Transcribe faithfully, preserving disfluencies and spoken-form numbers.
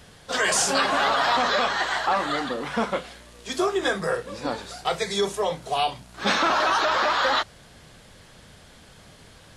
Chris. I don't remember. You don't remember? No, just... I think you're from Guam.